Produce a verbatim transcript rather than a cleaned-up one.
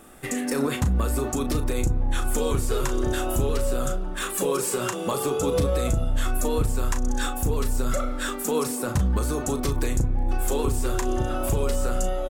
É ué, mas o puto tem força, força, força. Mas o puto tem força, força, força. Mas o puto tem força, força.